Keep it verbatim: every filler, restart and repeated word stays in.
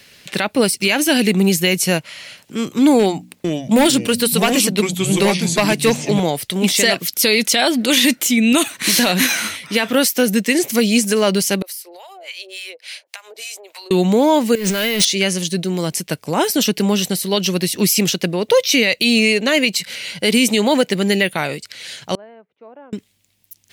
Трапилось, я взагалі, мені здається, ну, можу пристосуватися, до, пристосуватися до багатьох до умов. Тому і що це я... в цей час дуже цінно. Так. Я просто з дитинства їздила до себе в село, і там різні були умови. Знаєш, я завжди думала, це так класно, що ти можеш насолоджуватись усім, що тебе оточує, і навіть різні умови тебе не лякають. Але вчора...